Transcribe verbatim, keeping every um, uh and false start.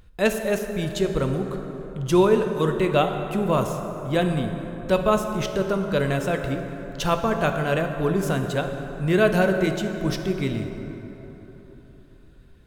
S S पीचे प्रमुख Joel Ortega Cuevas यांनी तपास इष्टतम करण्यासाठी छापा टाकणाऱ्या पोलिसांच्या निराधारतेची पुष्टी केली.